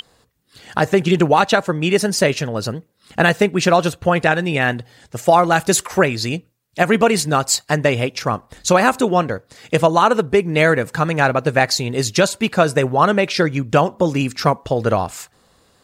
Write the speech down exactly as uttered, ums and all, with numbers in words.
I think you need to watch out for media sensationalism. And I think we should all just point out in the end, the far left is crazy. Everybody's nuts and they hate Trump. So I have to wonder if a lot of the big narrative coming out about the vaccine is just because they want to make sure you don't believe Trump pulled it off.